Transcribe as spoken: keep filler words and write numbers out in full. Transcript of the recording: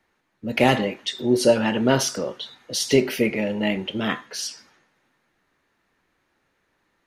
McAddict also had a mascot, a stick figure named Max.